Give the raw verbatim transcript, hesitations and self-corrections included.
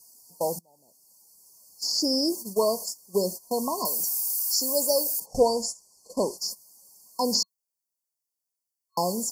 both moments. She works with her mind. She was a horse coach. And she